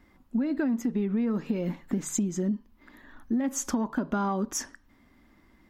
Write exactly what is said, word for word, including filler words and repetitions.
We're going to be real here this season. Let's talk about